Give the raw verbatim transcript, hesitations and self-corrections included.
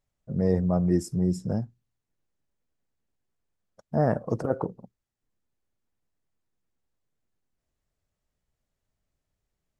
Mesma mesmice, né? É, outra coisa.